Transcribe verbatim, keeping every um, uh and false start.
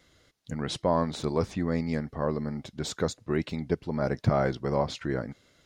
In response, the Lithuanian parliament discussed breaking diplomatic ties with Austria.